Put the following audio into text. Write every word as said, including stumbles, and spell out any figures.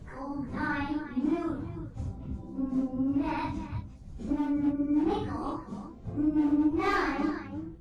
Nickel, nine,